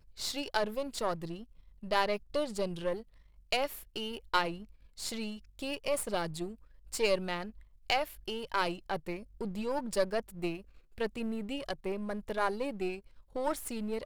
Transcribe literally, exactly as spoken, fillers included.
Shri Arvind Chaudhary, director general, F A I Shri K S Raju, chairman, F A ਆਈ ਅਤੇ ਉਦਯੋਗ ਜਗਤ ਦੇ ਪ੍ਰਤੀਨਿਧੀ ਅਤੇ ਮੰਤਰਾਲੇ ਦੇ ਹੋਰ ਸੀਨੀਅਰ